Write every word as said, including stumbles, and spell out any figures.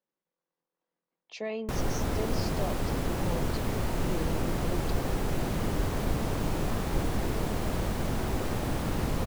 Trains still stop to halt, fuel and water.